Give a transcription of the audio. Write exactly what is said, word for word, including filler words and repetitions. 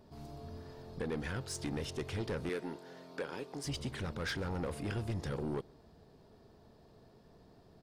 Wenn im Herbst die Nächte kälter werden, bereiten sich die Klapperschlangen auf ihre Winterruhe